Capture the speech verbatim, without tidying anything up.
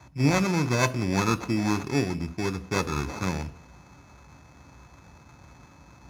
The animal is often one or two years old before the feather is shown.